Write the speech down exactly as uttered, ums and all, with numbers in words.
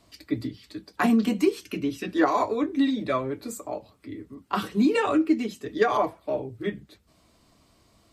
gedichtet. Ein Gedicht gedichtet, ja, und Lieder wird es auch geben. Ach, Lieder und Gedichte. Ja, Frau Hünd.